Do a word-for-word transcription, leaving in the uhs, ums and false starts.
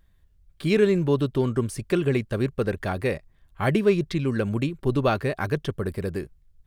கீறலின் போது தோன்றும் சிக்கல்களைத் தவிர்ப்பதற்காக, அடிவயிற்றிலுள்ள முடி பொதுவாக அகற்றப்படுகிறது.